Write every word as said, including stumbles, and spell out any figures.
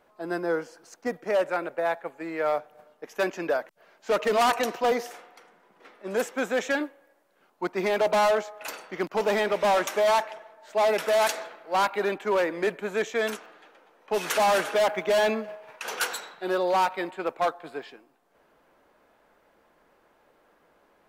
and then there's skid pads on the back of the uh, extension deck. So it can lock in place in this position with the handlebars. You can pull the handlebars back, slide it back, lock it into a mid position, pull the bars back again, and it'll lock into the park position.